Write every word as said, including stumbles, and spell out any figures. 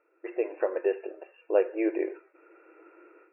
everything from a distance, like you do.